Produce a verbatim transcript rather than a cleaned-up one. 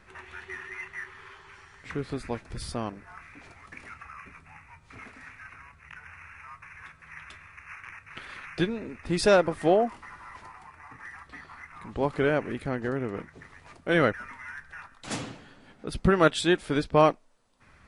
Truth is like the sun. Didn't he say that before? You can block it out, but you can't get rid of it. Anyway, that's pretty much it for this part.